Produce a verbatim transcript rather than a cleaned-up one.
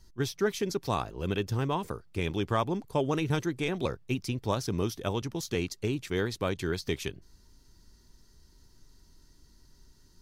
Restrictions apply. Limited time offer. Gambling problem? Call one eight hundred gambler. eighteen plus in most eligible states. Age varies by jurisdiction.